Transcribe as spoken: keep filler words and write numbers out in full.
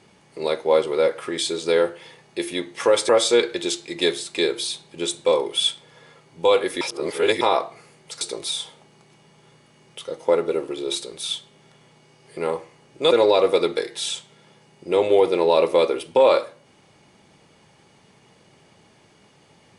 and likewise where that crease is there. If you press press it, it just it gives gives it just bows. But if you pretty hot resistance, it's got quite a bit of resistance. You know, not than a lot of other baits, no more than a lot of others, but